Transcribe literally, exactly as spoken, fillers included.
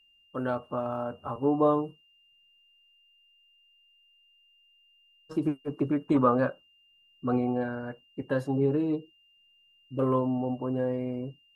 Pendapat aku Bang, masih lima puluh lima puluh Bang ya. Mengingat kita sendiri belum mempunyai